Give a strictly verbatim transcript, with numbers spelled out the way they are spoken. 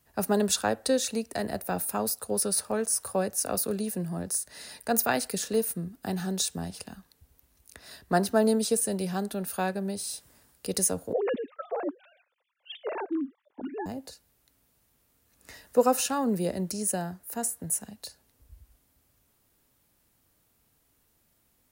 Auf meinem Schreibtisch liegt ein etwa faustgroßes Holzkreuz aus Olivenholz, ganz weich geschliffen, ein Handschmeichler. Manchmal nehme ich es in die Hand und frage mich, geht es auch ohne Sterben und Leid? Worauf schauen wir in dieser Fastenzeit?